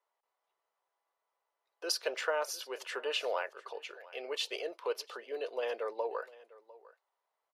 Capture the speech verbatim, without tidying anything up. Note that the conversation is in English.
This contrasts with traditional agriculture, in which the inputs per unit land are lower.